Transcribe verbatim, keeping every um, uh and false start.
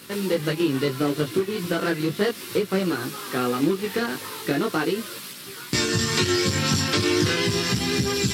Des d'aquí, des dels estudis de Ràdio set F M, que la música que no pari.